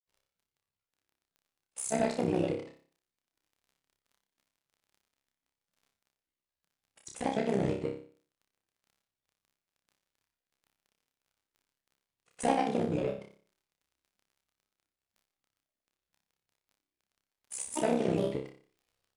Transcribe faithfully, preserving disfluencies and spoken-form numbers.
Circulate. Circulate. Circulate. Circulate.